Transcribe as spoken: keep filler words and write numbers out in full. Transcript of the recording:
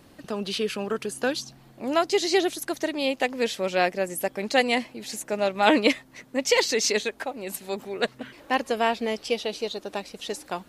tą dzisiejszą uroczystość? No cieszę się, że wszystko w terminie i tak wyszło, że akurat jest zakończenie i wszystko normalnie. No cieszę się, że koniec w ogóle. Bardzo ważne, cieszę się, że to tak się wszystko